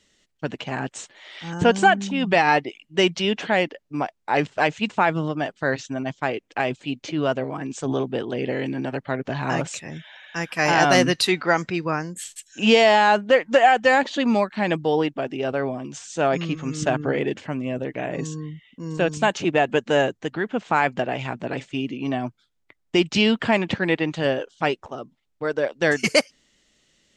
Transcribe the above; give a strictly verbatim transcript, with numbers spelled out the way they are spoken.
for the cats. Um, so it's not too bad. They do try to, my, I I feed five of them at first, and then I fight I feed two other ones a little bit later in another part of the house. Okay. Okay. Are um, they the two grumpy ones? Yeah, they're they're they're actually more kind of bullied by the other ones, so I keep mm. them separated from the other guys. Mm. So it's not too bad. But the the group of five that I have that I feed, you know, they do kind of turn it into Fight Club, where they're they're